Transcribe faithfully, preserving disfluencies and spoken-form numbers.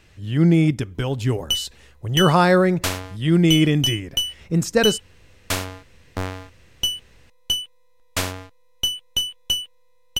you need to build yours. When you're hiring, you need Indeed. Instead of